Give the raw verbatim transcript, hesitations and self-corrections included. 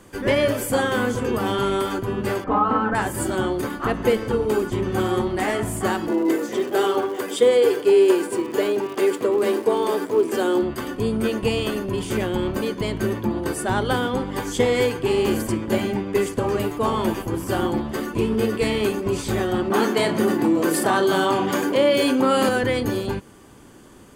Meu São João do meu coração, me apertou de mão nessa multidão. Cheguei esse tempo, eu estou em confusão e ninguém me chame dentro do salão. Cheguei esse tempo, eu estou em confusão e ninguém me chame dentro do salão. Ei, moreninho,